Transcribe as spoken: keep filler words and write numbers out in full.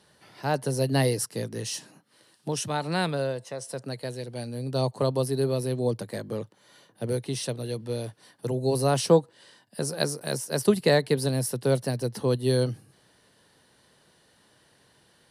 Hát ez egy nehéz kérdés. Most már nem ö, csesztetnek ezért bennünk, de akkor abban az időben azért voltak ebből, ebből kisebb-nagyobb ö, rugózások. Ez, ez, ez, ezt úgy kell elképzelni ezt a történetet, hogy... Ö,